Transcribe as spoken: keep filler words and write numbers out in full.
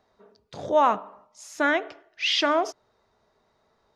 trois, cinq, chance.